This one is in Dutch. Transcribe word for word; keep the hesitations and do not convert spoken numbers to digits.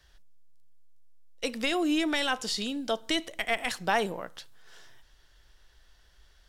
Ik wil hiermee laten zien dat dit er echt bij hoort.